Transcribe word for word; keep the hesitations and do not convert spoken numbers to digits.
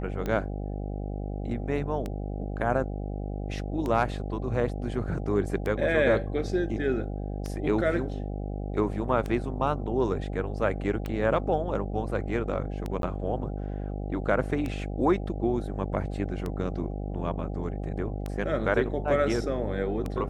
pra jogar. E, meu irmão, o cara esculacha todo o resto dos jogadores. Você pega um é, jogador... É, com certeza. E, eu, vi um, que... eu vi uma vez o Manolas, que era um zagueiro que era bom, era um bom zagueiro, da, jogou na Roma. E o cara fez oito gols em uma partida jogando no amador, entendeu? Sendo ah, não o cara tem comparação, é outra